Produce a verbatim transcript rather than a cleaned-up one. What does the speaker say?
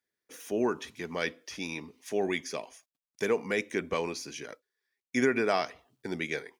afford to give my team four weeks off. They don't make good bonuses yet. Either did I in the beginning.